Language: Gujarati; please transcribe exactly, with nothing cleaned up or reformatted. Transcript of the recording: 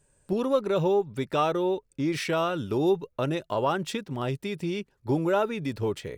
પૂર્વગ્રહો, વિકારો, ઈર્ષ્યા, લોભ અને અવાંછિત માહિતીથી ગૂંગળાવી દીધો છે.